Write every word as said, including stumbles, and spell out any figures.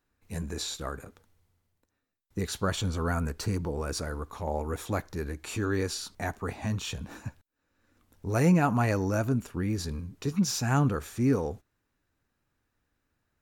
in this startup. The expressions around the table, as I recall, reflected a curious apprehension. Laying out my eleventh reason didn't sound or feel